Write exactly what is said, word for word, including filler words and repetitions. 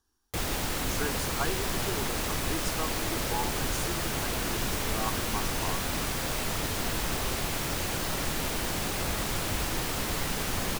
Selbst eigentliche oder trapezförmige Formen sind eigentlich nachmachbar.